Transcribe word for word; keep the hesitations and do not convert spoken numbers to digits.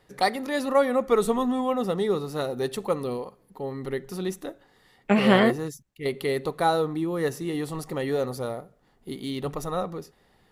Cada quien trae su rollo, ¿no? Pero somos muy buenos amigos. O sea, de hecho, cuando, como mi proyecto solista, eh, a Ajá. veces que, que he tocado en vivo y así, ellos son los que me ayudan, o sea, y, y no pasa nada, pues.